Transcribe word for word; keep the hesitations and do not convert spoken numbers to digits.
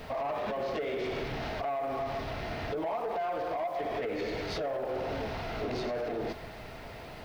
uh, on stage. Um, the model now is object-based, so let me see if I can